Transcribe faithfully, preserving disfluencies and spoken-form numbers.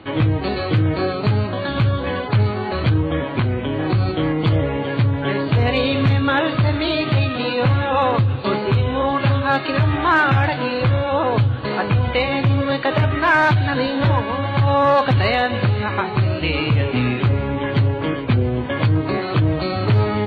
كتيان